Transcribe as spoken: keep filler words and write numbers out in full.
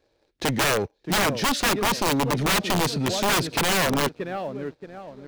to go. To you know, go. just like recently, we've been watching this in the Suez Canal, and there,